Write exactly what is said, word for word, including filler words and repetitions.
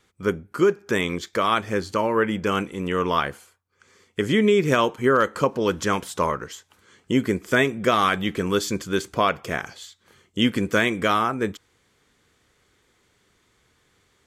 the good things God has already done in your life. If you need help, here are a couple of jump starters. You can thank God you can listen to this podcast. You can thank God that